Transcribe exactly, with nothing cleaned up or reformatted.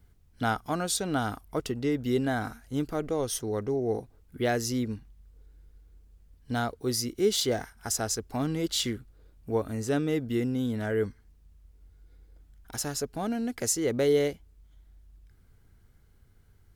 Na ɔno so na ɔtɔ da ebien a nyimpa dɔɔso wɔ do wɔ wiadze yi mu. Na odzi Asia asasepɔn no ekyir wɔ ndzɛmba ebien no nyinara mu. Asasepɔn no ne kɛse yɛ bɛyɛ